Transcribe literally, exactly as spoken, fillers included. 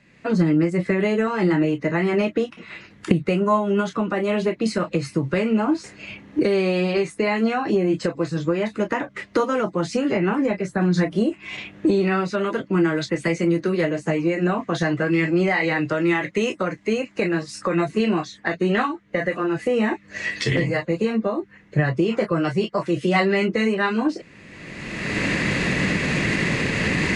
Estamos en el mes de febrero en la Mediterranean Epic y tengo unos compañeros de piso estupendos eh, este año y he dicho, pues os voy a explotar todo lo posible, ¿no? Ya que estamos aquí y no son otros, bueno, los que estáis en YouTube ya lo estáis viendo, José Antonio Hermida y Antonio Ortiz, que nos conocimos, a ti no, ya te conocía sí. desde hace tiempo, pero a ti te conocí oficialmente, digamos,